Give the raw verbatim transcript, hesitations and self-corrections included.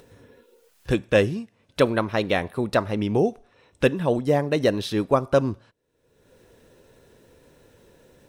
Thực tế, trong năm hai nghìn không trăm hai mươi mốt, tỉnh Hậu Giang đã dành sự quan tâm